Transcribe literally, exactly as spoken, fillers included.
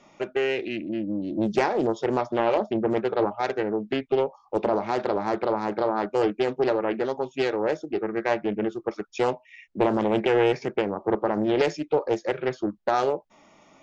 y, y, y ya, y no ser más nada, simplemente trabajar, tener un título, o trabajar, trabajar, trabajar, trabajar todo el tiempo, y la verdad yo no considero eso. Yo creo que cada quien tiene su percepción de la manera en que ve ese tema, pero para mí el éxito es el resultado